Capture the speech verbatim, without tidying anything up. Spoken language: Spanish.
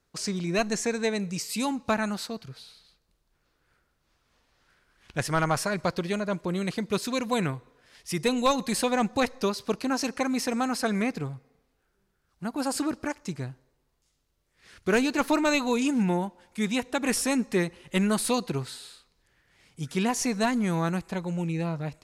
posibilidad de ser de bendición para nosotros. La semana pasada el pastor Jonathan ponía un ejemplo súper bueno. Si tengo auto y sobran puestos, ¿por qué no acercar a mis hermanos al metro? Una cosa súper práctica. Pero hay otra forma de egoísmo que hoy día está presente en nosotros y que le hace daño a nuestra comunidad, a este